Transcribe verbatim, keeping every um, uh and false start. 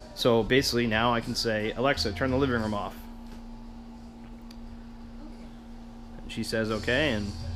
So basically now I can say, Alexa, turn the living room off. She says okay, and